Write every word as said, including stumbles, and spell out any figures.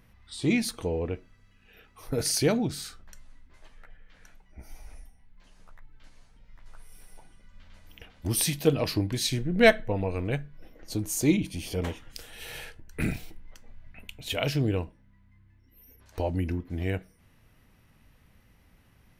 Seescore. Servus. Muss ich dann auch schon ein bisschen bemerkbar machen, ne? Sonst sehe ich dich da nicht. Ist ja auch schon wieder ein paar Minuten her.